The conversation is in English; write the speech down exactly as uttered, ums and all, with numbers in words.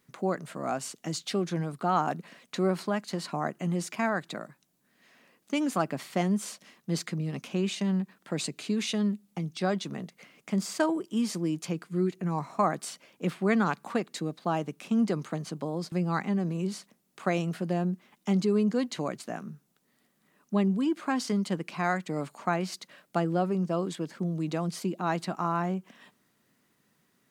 important for us as children of God to reflect his heart and his character. Things like offense, miscommunication, persecution, and judgment can so easily take root in our hearts if we're not quick to apply the kingdom principles of loving our enemies, praying for them, and doing good towards them. When we press into the character of Christ by loving those with whom we don't see eye to eye,